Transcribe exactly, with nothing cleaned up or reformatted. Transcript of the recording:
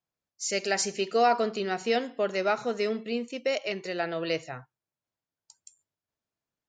Se clasificó a continuación por debajo de un príncipe entre la nobleza.